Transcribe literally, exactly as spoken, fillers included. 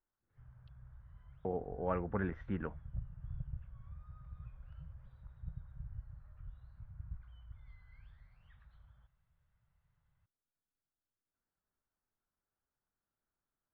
o, o algo por el estilo.